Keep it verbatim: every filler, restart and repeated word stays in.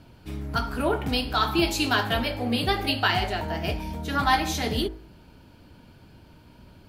अखरोट में काफी अच्छी मात्रा में ओमेगा थ्री पाया जाता है जो हमारे शरीर